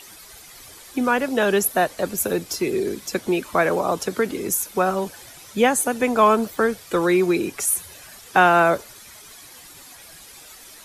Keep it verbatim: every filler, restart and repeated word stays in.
You might have noticed that episode two took me quite a while to produce. Well, yes, I've been gone for three weeks. Uh,